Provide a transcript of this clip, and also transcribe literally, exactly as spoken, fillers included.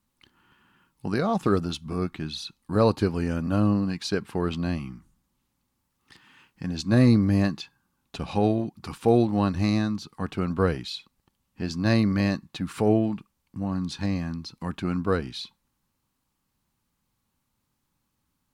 Well, the author of this book is relatively unknown except for his name. And his name meant to hold, to fold one's hands or to embrace. His name meant to fold one's hands or to embrace.